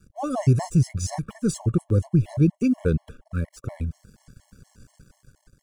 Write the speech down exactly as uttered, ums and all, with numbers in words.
"Why, that is exactly the sort of weather we have in England," I exclaimed.